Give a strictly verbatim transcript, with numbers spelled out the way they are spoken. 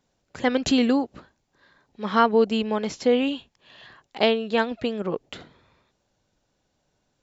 Clementi Loop Mahabodhi Monastery and Yung Ping Road